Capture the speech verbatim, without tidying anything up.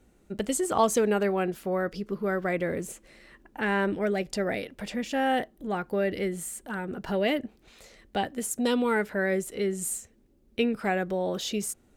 But this is also another one for people who are writers um, or like to write. Patricia Lockwood is um, a poet, but this memoir of hers is incredible. She's